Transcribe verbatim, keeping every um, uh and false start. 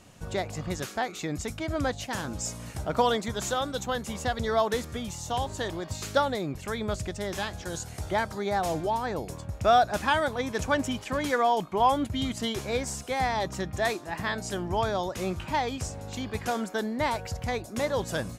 object of his affection to give him a chance. According to The Sun, the twenty-seven-year-old is besotted with stunning Three Musketeers actress Gabriella Wilde. But apparently the twenty-three-year-old blonde beauty is scared to date the handsome royal in case she becomes the next Kate Middleton.